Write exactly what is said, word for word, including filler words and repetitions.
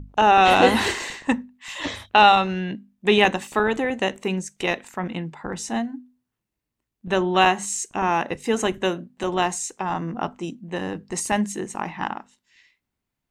Uh, um, but yeah, the further that things get from in person, the less uh, it feels like the the less um, of the, the the senses I have.